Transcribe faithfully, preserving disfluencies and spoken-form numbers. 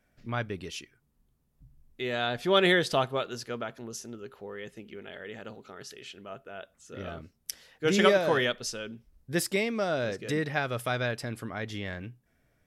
my big issue. Yeah, if you want to hear us talk about this, go back and listen to the Corey. I think you and I already had a whole conversation about that. So yeah. go the, check out the Corey uh, episode. This game uh, did have a five out of ten from I G N.